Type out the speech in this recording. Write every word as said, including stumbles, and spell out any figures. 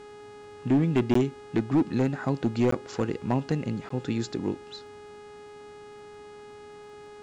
During the day, the group learned how to gear up for the mountain and how to use the ropes.